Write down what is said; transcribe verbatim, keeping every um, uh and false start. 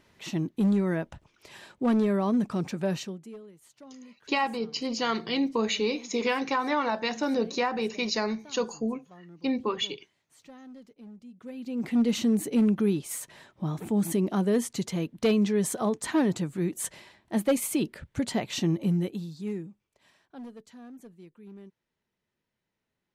in Europe. One year on, the controversial deal is strongly Kiab et Tidjane Rinpoché s'est réincarné en la personne de Kiab et Tidjane Chokrul Rinpoché. Stranded in degrading conditions in Greece, while forcing others to take dangerous alternative routes as they seek protection in the E U. Under the terms of the agreement,